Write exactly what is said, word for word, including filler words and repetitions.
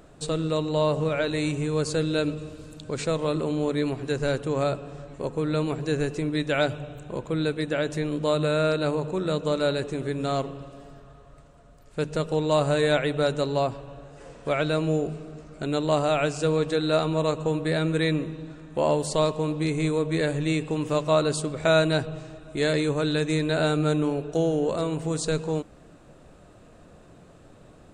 صلى الله عليه وسلم. وشر الأمور محدثاتها وكل محدثة بدعة وكل بدعة ضلالة وكل ضلالة في النار. فاتقوا الله يا عباد الله، واعلموا أن الله عز وجل أمركم بأمر وأوصاكم به وبأهليكم، فقال سبحانه: يا أيها الذين آمنوا قوا أنفسكم